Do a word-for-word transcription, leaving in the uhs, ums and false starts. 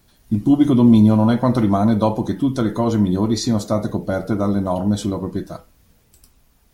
Il pubblico dominio non è quanto rimane dopo che tutte le cose migliori siano state coperte dalle norme sulla proprietà.